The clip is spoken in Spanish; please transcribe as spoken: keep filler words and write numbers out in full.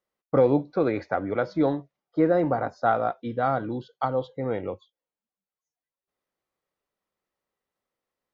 Producto de esta violación, queda embarazada y da a luz a los gemelos.